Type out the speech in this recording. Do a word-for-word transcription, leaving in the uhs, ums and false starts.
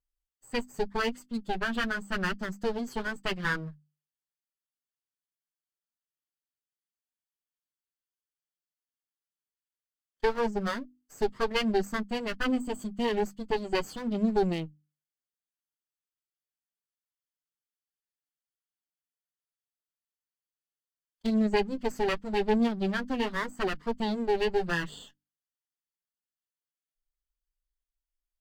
C'est ce qu'a expliqué Benjamin Samat en story sur Instagram. Heureusement, ce problème de santé n'a pas nécessité l'hospitalisation du nouveau-né. Il nous a dit que cela pouvait venir d'une intolérance à la protéine de lait de vache.